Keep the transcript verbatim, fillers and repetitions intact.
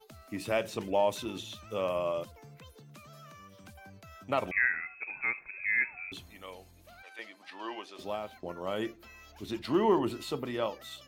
He's had some losses, uh, not a you know, I think it, Drew was his last one, right? Was it Drew or was it somebody else?